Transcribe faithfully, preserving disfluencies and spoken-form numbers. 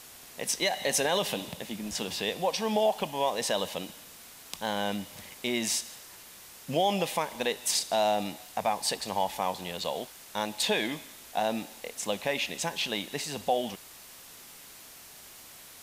It's, yeah, it's an elephant, if you can sort of see it. What's remarkable about this elephant um, is, one, the fact that it's um, about six and a half thousand years old, and two, um, its location. It's actually, this is a boulder.